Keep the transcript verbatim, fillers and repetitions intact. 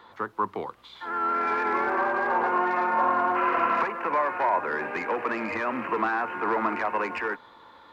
Reports. Faith of Our Father is the opening hymn for the Mass of the Roman Catholic Church.